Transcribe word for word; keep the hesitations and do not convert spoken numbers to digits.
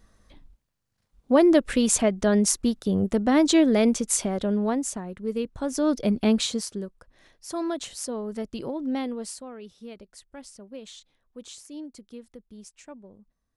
When the priest had done speaking, the badger leant its head on one side with a puzzled and anxious look, so much so that the old man was sorry he had expressed a wish which seemed to give the beast trouble.